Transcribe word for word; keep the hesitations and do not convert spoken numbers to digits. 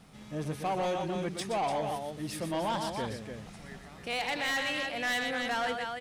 There's the fellow number twelve. He's from Alaska. Okay, I'm Abby, and I'm from Valley.